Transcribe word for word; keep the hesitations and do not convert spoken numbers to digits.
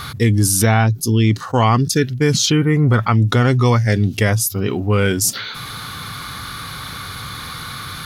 exactly prompted this shooting, but I'm gonna go ahead and guess that it was